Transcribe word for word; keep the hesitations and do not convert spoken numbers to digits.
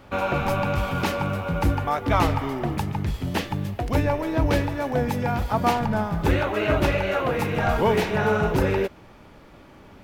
Makandu. Weya weya weya weya abana. Weya weya weya weya weya.